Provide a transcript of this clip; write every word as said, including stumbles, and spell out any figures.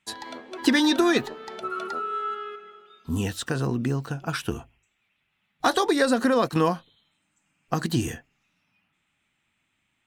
Тебя не дует?» «Нет», — сказала белка. «А что?» «А то бы я закрыл окно». «А где?»